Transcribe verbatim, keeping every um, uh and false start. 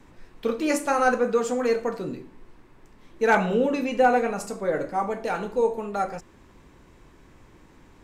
తృతీయ స్థానాధిపతి దోషం కూడా ఏర్పడుతుంది. ఇలా మూడు విధాలుగా నష్టపోయాడు. కాబట్టి అనుకోకుండా